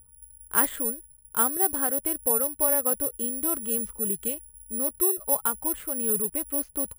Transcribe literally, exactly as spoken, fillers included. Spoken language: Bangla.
আসুন, আমরা ভারতের পরম্পরাগত ইনডোর গেমসগুলিকে নতুন ও আকর্ষণীয় রূপে প্রস্তুত